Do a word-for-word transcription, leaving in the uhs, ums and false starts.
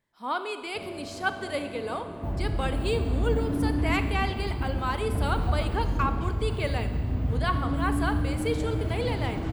हम ई देखि निःशब्द रहि गेलहुँ जे बड़ही मूल रूपसँ तय कयल गेल अलमारीसँ पैघक आपूर्ति केलनि मुदा हमरासँ बेसी शुल्क नहि लेलनि।